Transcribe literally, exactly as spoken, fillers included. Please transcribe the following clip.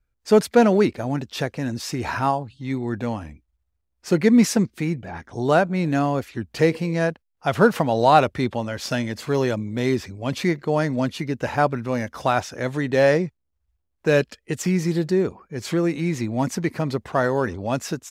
So it's been a week. I wanted to check in and see how you were doing. So give me some feedback. Let me know if you're taking it. I've heard from a lot of people and they're saying it's really amazing. Once you get going, once you get the habit of doing a class every day, that it's easy to do. It's really easy. Once it becomes a priority, once it's